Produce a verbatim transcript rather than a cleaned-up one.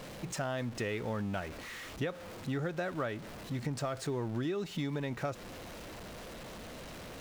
Time, day or night. Yep, you heard that right. You can talk to a real human and customer